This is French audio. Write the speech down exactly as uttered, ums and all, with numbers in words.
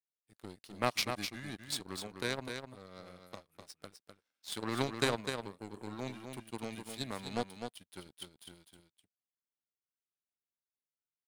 et que, qui marche au début, et puis sur le long terme, euh, enfin, enfin, c'est pas, c'est pas, sur le long terme, au, au long du, tout au long du film, à un moment, moment tu te, te, te, te